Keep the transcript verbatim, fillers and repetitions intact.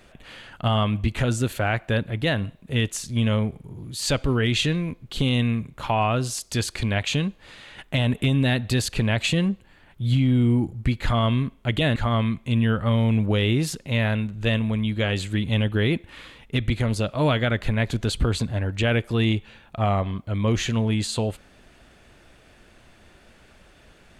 Um, because the fact that, again, it's, you know, separation can cause disconnection. And in that disconnection, you become, again, come in your own ways. And then when you guys reintegrate, it becomes a, oh, I got to connect with this person energetically, um, emotionally, soul.